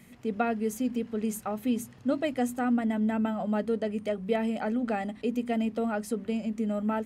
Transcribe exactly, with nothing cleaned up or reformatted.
Ti Baguio City Police Office. No pay kastama nam na mga umado dagiti agbiyahe alugan iti kanitong agsubling iti normal